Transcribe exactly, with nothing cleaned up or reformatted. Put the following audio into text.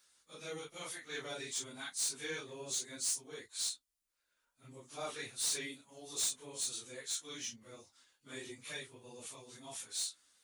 But they were perfectly ready to enact severe laws against the Whigs, and would gladly have seen all the supporters of the Exclusion Bill made incapable of holding office.